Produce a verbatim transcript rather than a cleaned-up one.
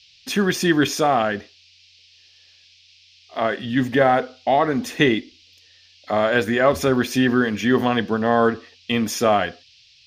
two receiver side, uh, you've got Auden Tate uh, as the outside receiver and Giovanni Bernard inside.